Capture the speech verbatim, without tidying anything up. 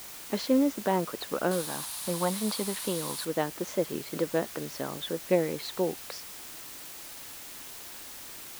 As soon as the banquets were over, they went into the fields without the city to divert themselves with various sports.